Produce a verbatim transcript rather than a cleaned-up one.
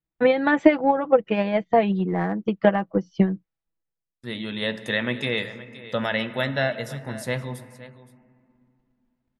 También más seguro porque ella está vigilante y toda la cuestión. Sí, Juliet, créeme que tomaré en cuenta esos consejos